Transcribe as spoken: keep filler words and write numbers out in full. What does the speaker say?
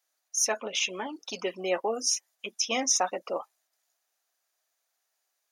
Sur le chemin qui devenait rose, Étienne s'arrêta.